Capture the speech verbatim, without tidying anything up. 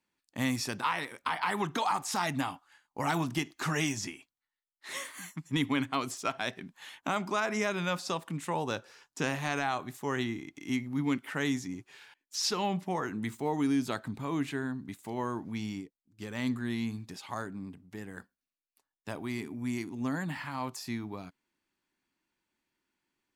And he said, I, I, I will go outside now, or I will get crazy. And he went outside. And I'm glad he had enough self-control to, to head out before he, he we went crazy. So important before we lose our composure, before we get angry, disheartened, bitter, that we we learn how to uh,